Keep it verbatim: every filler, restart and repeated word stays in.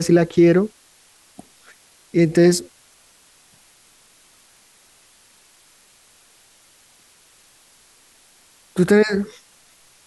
si la quiero. Y entonces, tú tenés,